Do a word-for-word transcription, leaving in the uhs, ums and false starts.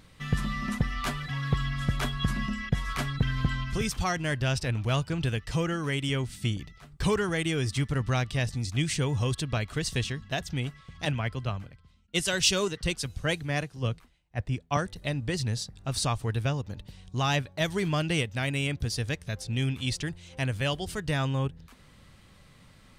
Please pardon our dust and welcome to the Coder Radio feed. Coder Radio is Jupiter Broadcasting's new show hosted by Chris Fisher, that's me, and Michael Dominic. It's our show that takes a pragmatic look at the art and business of software development. Live every Monday at nine a m Pacific, that's noon Eastern, and available for download